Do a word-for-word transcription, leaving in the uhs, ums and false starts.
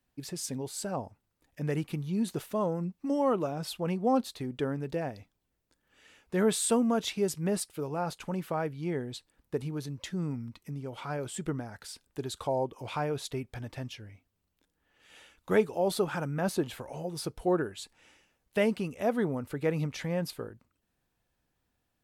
leaves his single cell, and that he can use the phone more or less when he wants to during the day. There is so much he has missed for the last twenty-five years that he was entombed in the Ohio Supermax that is called Ohio State Penitentiary. Greg also had a message for all the supporters, thanking everyone for getting him transferred.